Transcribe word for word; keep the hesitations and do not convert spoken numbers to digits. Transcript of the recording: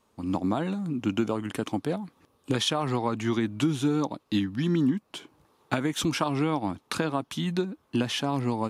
normal de deux virgule quatre ampères. La charge aura duré deux heures et huit minutes. Avec son chargeur très rapide, la charge aura